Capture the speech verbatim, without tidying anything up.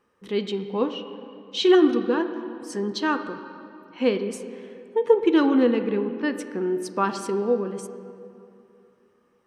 Tregi în coș și l-am rugat să înceapă. Harris întâmpină unele greutăți când sparse ouăle